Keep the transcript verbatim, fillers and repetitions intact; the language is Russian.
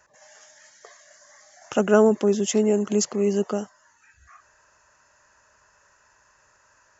программа по изучению английского языка